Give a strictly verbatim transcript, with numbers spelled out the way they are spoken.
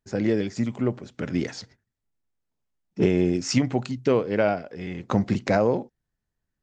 salía del círculo, pues perdías. Eh, sí, un poquito era eh, complicado,